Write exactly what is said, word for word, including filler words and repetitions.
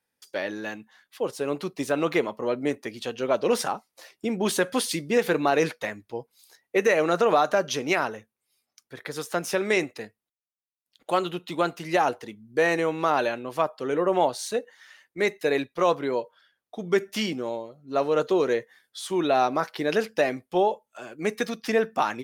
Spellen. Forse non tutti sanno che, ma probabilmente chi ci ha giocato lo sa, in bus è possibile fermare il tempo. Ed è una trovata geniale, perché sostanzialmente quando tutti quanti gli altri, bene o male, hanno fatto le loro mosse, mettere il proprio cubettino lavoratore sulla macchina del tempo eh, mette tutti nel panico.